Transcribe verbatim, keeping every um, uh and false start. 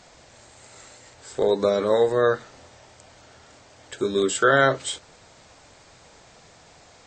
Fold that over, two loose wraps,